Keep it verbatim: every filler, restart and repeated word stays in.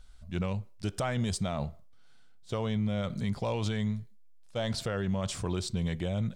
you know, the time is now. So in uh, in closing, thanks very much for listening again.